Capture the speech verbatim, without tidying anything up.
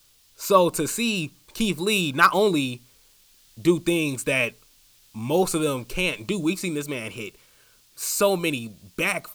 So to see Keith Lee not only do things that most of them can't do, we've seen this man hit so many back